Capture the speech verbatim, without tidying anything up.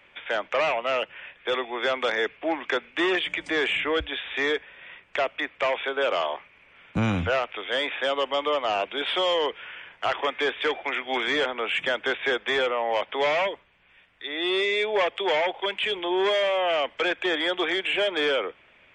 central, né, pelo governo da República, desde que deixou de ser capital federal, hum. certo? Vem sendo abandonado. Isso aconteceu com os governos que antecederam o atual, e o atual continua preterindo o Rio de Janeiro.